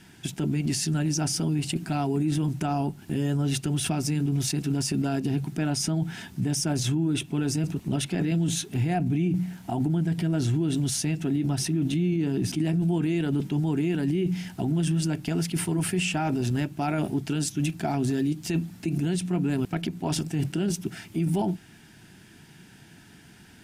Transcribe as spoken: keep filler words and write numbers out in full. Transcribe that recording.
também de sinalização vertical, horizontal. É, nós estamos fazendo no centro da cidade a recuperação dessas ruas. Por exemplo, nós queremos reabrir algumas daquelas ruas no centro ali, Marcílio Dias, Guilherme Moreira, doutor Moreira ali, algumas ruas daquelas que foram fechadas, né, para o trânsito de carros, e ali tem, tem grandes problemas para que possa ter trânsito e voltar